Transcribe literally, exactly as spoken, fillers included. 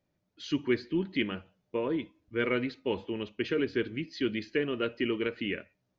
Su quest'ultima, poi, verrà disposto uno speciale servizio di stenodattilografia.